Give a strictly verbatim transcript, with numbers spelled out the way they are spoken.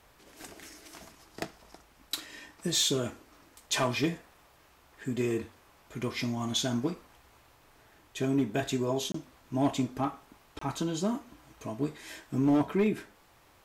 This uh, tells you who did production line assembly. Tony, Betty Wilson, Martin Pat Patton is that? Probably. And Mark Reeve.